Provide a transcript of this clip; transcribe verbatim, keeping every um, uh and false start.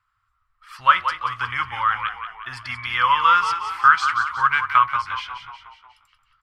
Flight of the Newborn is Di Meola's first recorded composition.